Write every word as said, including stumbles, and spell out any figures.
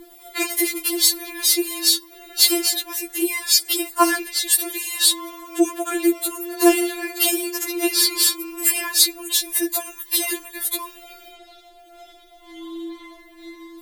Ευθύνες, εργασίες, σχέσεις, μαθητείας και άλλες ιστορίες που αποκαλύπτουν τα έργα και οι εκτελέσεις διάσημων συνθετών και ερμηνευτών.